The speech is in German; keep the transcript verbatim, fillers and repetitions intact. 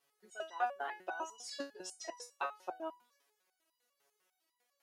Diese Daten einen Basisfitnesstest abverlangt.